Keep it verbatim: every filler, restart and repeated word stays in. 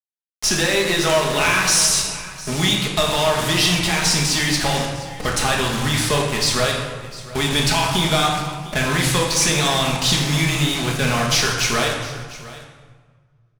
Today is our last week of our vision casting series called, or titled, Refocus, right? We've been talking about and refocusing on community within our church, right?